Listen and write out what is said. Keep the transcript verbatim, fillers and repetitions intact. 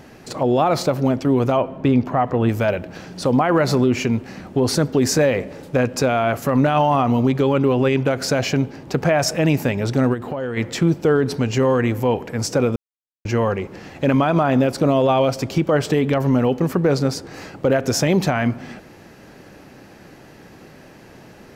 A lot of stuff went through without being properly vetted. So my resolution will simply say that uh, from now on, when we go into a lame duck session, to pass anything is going to require a two-thirds majority vote instead of the majority. And in my mind, that's going to allow us to keep our state government open for business, but at the same time,